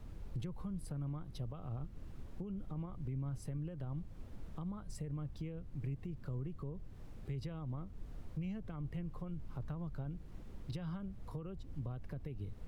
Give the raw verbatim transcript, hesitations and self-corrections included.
ᱡᱚᱠᱷᱚᱱ ᱥᱟᱱᱟᱢᱟᱜ ᱪᱟᱵᱟᱜᱼᱟ, ᱩᱱ ᱟᱢᱟᱜ ᱵᱤᱢᱟ ᱥᱮᱢᱞᱮᱫᱟᱢ ᱟᱢᱟᱜ ᱥᱮᱨᱢᱟᱠᱤᱭᱟᱹ ᱵᱨᱤᱛᱛᱤ ᱠᱟᱹᱣᱰᱤ ᱠᱚ ᱵᱷᱮᱡᱟ ᱟᱢᱟ, ᱱᱤᱦᱟᱹᱛ ᱟᱢ ᱴᱷᱮᱱ ᱠᱷᱚᱱ ᱦᱟᱛᱟᱣ ᱟᱠᱟᱱ ᱡᱟᱦᱟᱱ ᱠᱷᱚᱨᱚᱪ ᱵᱟᱫ ᱠᱟᱛᱮ ᱜᱮ ᱾